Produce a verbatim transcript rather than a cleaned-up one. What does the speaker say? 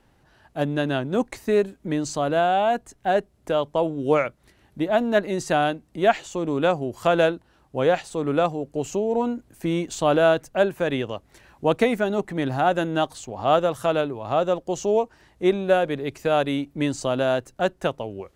أننا نكثر من صلاة التطوع، لأن الإنسان يحصل له خلل ويحصل له قصور في صلاة الفريضة. وكيف نكمل هذا النقص وهذا الخلل وهذا القصور إلا بالإكثار من صلاة التطوع.